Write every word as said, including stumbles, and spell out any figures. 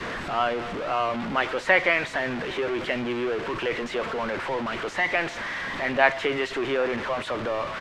uh, um, microseconds, and here we can give you a put latency of two hundred four microseconds, and that changes to here in terms of the